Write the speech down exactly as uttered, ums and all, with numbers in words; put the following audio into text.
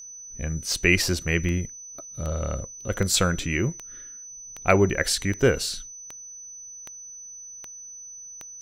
and space is maybe uh, a concern to you, I would execute this.